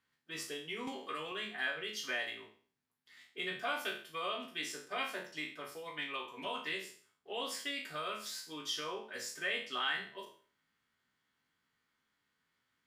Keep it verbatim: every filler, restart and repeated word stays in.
with the new rolling average value. In a perfect world with a perfectly performing locomotive, all three curves would show a straight line of